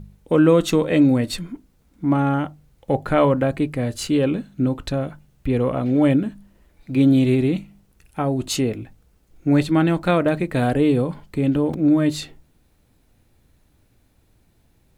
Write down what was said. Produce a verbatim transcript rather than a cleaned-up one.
olocho e ng'wech ma okawo dakika achiel nukta piero ang'wen gi nyiriri auchiel. Ng'wech mane okawo dakika ariyo kendo ng'wech